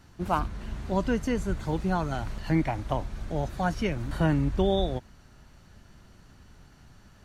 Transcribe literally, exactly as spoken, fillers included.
法。我对这次投票呢很感动，我发现很多我。